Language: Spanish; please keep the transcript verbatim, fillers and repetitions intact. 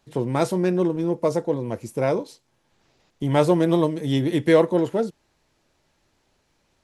pues más o menos lo mismo pasa con los magistrados y más o menos lo, y, y peor con los jueces.